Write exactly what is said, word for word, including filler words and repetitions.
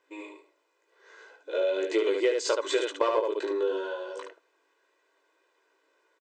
αιτιολογία της απουσίας του Πάπα από την